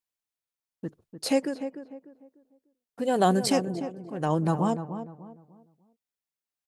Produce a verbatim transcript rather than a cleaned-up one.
그 최근 그냥 나는 최근 걸 나온다고 하면